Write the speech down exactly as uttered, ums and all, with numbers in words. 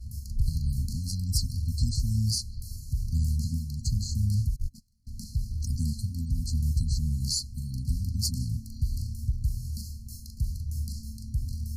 Applications, application, again, currently launching applications, and